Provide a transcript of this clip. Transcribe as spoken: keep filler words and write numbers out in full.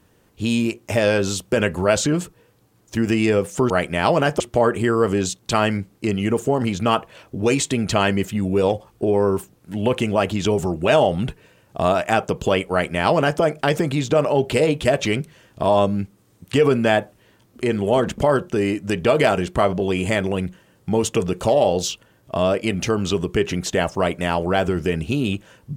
He has been aggressive through the uh, first right now, and I thought part here of his time in uniform. He's not wasting time, if you will, or looking like he's overwhelmed uh, at the plate right now. And I think I think he's done okay catching, um, given that in large part the, the dugout is probably handling most of the calls uh, in terms of the pitching staff right now rather than he.